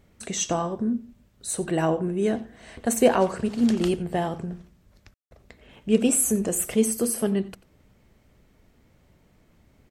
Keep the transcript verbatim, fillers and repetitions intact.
gestorben, so glauben wir, dass wir auch mit ihm leben werden. Wir wissen, dass Christus von den